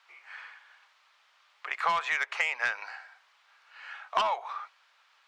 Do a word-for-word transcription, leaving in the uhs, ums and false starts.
but he calls you to Canaan. Oh,